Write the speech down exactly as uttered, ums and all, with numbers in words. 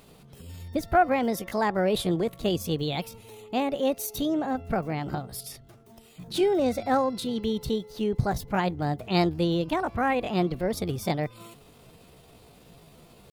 This program is a collaboration with K C B X and its team of program hosts. June is L G B T Q plus Pride Month, and the Gala Pride and Diversity Center